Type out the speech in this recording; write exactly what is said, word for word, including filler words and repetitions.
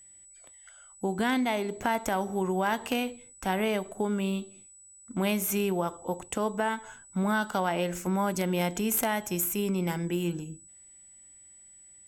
Uganda ilipata uhuru wake tarehe kumi mwezi wa Oktoba mwaka wa elfu moja mia tisa tisini na mbili.